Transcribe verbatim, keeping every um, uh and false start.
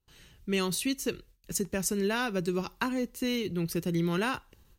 Mais ensuite, cette personne-là va devoir arrêter donc cet aliment-là